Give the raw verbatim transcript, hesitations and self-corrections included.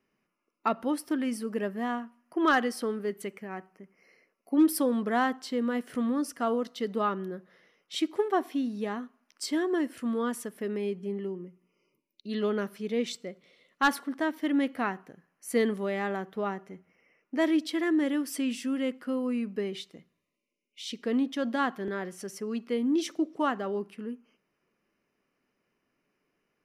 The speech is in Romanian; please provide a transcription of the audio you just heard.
Apostolul îi zugrăvea cum are să o învețe carte, cum să o îmbrace mai frumos ca orice doamnă și cum va fi ea cea mai frumoasă femeie din lume. Ilona, firește, asculta fermecată, se învoia la toate, dar îi cerea mereu să-i jure că o iubește și că niciodată n-are să se uite nici cu coada ochiului